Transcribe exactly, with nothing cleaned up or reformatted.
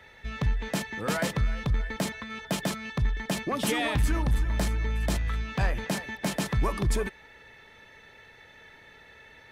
Right. One, two, yeah. one, two. Hey, welcome to the